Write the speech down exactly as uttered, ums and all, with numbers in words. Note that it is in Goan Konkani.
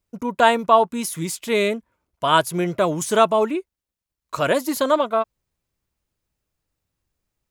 टू टायम पावपी स्विस ट्रेन पांच मिण्टां उसरां पावली? खरेंच दिसना म्हाका.